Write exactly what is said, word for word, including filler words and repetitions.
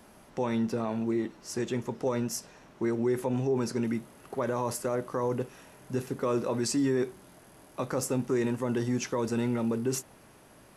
point. Um, we're searching for points. We're away from home. It's going to be quite a hostile crowd. Difficult. Obviously, you're accustomed playing in front of huge crowds in England, but this